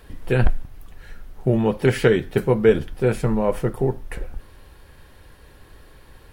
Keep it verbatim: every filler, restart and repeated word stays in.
Hun måtte skøyte på beltet som var for kort.